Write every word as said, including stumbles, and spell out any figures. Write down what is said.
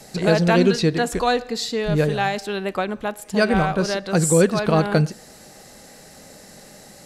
Ja, also dann reduzierte, das Goldgeschirr ja, vielleicht ja. oder der goldene Platzteller. Ja, genau. Das, oder das also Gold ist gerade ganz